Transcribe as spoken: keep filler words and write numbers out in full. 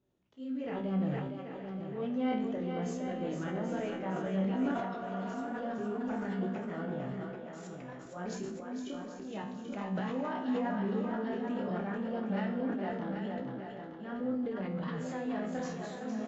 Kiwir Agama. Keduanya diterima sebagaimana mereka menerima yang belum pernah dikenalnya. Warsi Pucuk meyakinkan bahwa ia belum mengerti orang yang baru datang itu, namun dengan bahasa yang tersusun